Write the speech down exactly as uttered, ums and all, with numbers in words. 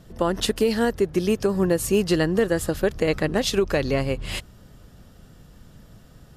पहुंच चुके हाँ ते दिल्ली तो हुण असीं जलंधर दा सफ़र तय करना शुरू कर लिया है।